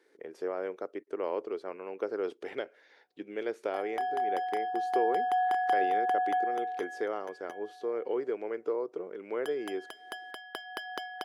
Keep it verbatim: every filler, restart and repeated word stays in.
él se va de un capítulo a otro, o sea, uno nunca se lo espera. Yo me la estaba viendo y mira que justo hoy caí en el capítulo en el que él se va, o sea, justo hoy de un momento a otro, él muere y es